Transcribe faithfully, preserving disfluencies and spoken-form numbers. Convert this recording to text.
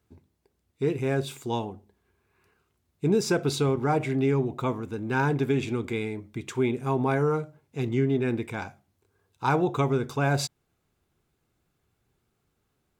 It has flown. In this episode, Roger Neal will cover the non-divisional game between Elmira and Union Endicott. I will cover the Class